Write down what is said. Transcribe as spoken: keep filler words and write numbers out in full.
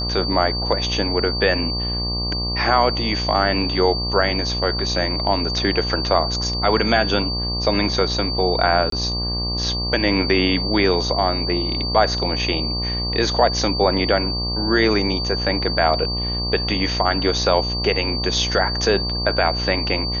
of my question would have been, how do you find your brain is focusing on the two different tasks? I would imagine something so simple as spinning the wheels on the bicycle machine is quite simple and you don't really need to think about it. But do you find yourself getting distracted about thinking,